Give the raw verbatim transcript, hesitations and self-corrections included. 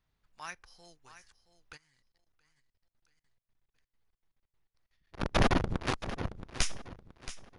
My pull was bent.